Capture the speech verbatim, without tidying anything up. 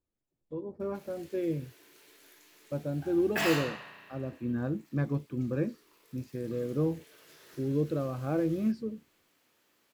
Todo fue bastante, bastante duro, pero a la final me acostumbré. Mi cerebro pudo trabajar en eso